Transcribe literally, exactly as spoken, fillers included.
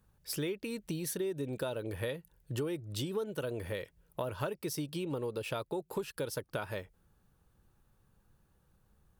स्लेटी तीसरे दिन का रंग है, जो एक जीवंत रंग है और हर किसी की मनोदशा को खुश कर सकता है।